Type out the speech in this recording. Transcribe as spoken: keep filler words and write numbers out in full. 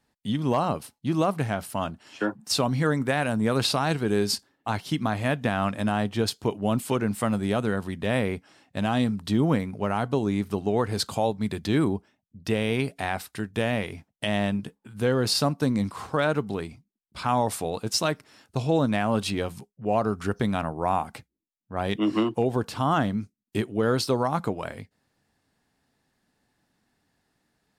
you love. You love to have fun. Sure. So I'm hearing that. And the other side of it is I keep my head down and I just put one foot in front of the other every day. And I am doing what I believe the Lord has called me to do day after day. And there is something incredibly powerful. It's like the whole analogy of water dripping on a rock, right? Mm-hmm. Over time, it wears the rock away.